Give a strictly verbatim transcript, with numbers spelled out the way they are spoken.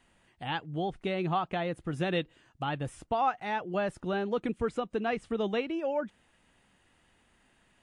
At Wolfgang Hawkeye, it's presented by the Spa at West Glen. Looking for something nice for the lady or